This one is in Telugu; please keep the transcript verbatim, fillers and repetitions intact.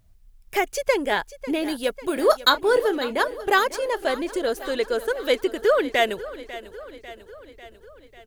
ఖచ్చితంగా! నేను ఎప్పుడూ అపూర్వమైన, ప్రాచీన ఫర్నిచర్ వస్తువుల కోసం వెతుకుతూ ఉంటాను.